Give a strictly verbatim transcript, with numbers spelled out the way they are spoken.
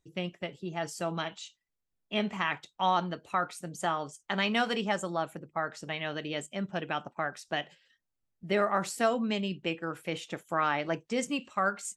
think that he has so much impact on the parks themselves. And I know that he has a love for the parks, and I know that he has input about the parks, but there are so many bigger fish to fry. Like Disney parks